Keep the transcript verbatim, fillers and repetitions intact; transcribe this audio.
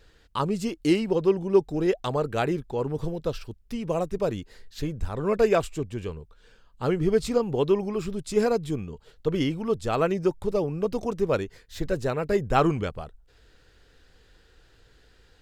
আমি যে এই বদলগুলো করে আমার গাড়ির কর্মক্ষমতা সত্যিই বাড়াতে পারি সেই ধারণাটাই আশ্চর্যজনক। আমি ভেবেছিলাম বদলগুলো শুধু চেহারার জন্য, তবে এগুলো জ্বালানী দক্ষতা উন্নত করতে পারে সেটা জানাটাই দারুণ ব্যাপার।